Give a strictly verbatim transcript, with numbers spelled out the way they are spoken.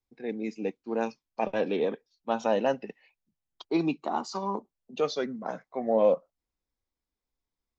entre mis lecturas para leer más adelante. En mi caso, yo soy más como